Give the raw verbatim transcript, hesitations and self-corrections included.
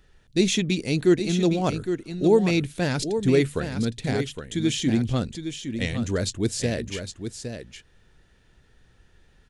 They should be anchored in the water or made fast to a frame attached to the shooting punt and dressed with sedge.